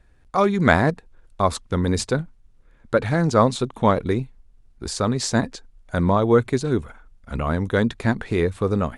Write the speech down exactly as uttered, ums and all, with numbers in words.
"Are you mad?" asked the minister. But Hans answered quietly, "The sun is set, and my work is over, and I am going to camp here for the night."